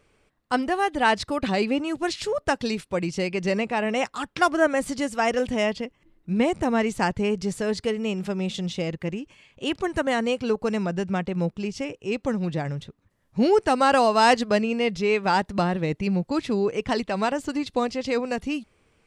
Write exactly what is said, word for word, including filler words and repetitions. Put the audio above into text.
અમદાવાદ રાજકોટ હાઈવેની ઉપર શું તકલીફ પડી છે કે જેને કારણે આટલા બધા મેસેજીસ વાયરલ થયા છે? મેં તમારી સાથે જે સર્ચ કરીને ઇન્ફોર્મેશન શેર કરી એ પણ તમે અનેક લોકોને મદદ માટે મોકલી છે, એ પણ હું જાણું છું. હું તમારો અવાજ બનીને જે વાત બહાર વહેતી મૂકું છું એ ખાલી તમારા સુધી જ પહોંચે છે એવું નથી.